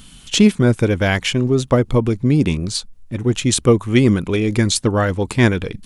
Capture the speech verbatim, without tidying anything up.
The chief method of action was by public meetings, at which he spoke vehemently against the rival candidate.